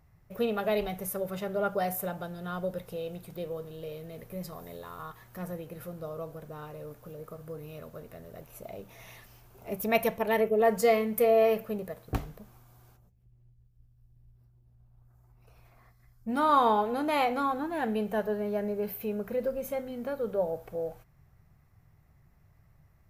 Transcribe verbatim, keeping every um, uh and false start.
Quindi magari mentre stavo facendo la quest l'abbandonavo perché mi chiudevo nelle, nel, che ne so, nella casa di Grifondoro a guardare, o quella di Corvo Nero, poi dipende da chi sei. E ti metti a parlare con la gente, e quindi perdo tempo. No, non è, no, non è ambientato negli anni del film, credo che sia ambientato dopo.